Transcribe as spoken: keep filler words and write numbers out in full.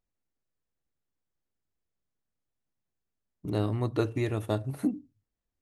ده مدة كبيرة فعلا.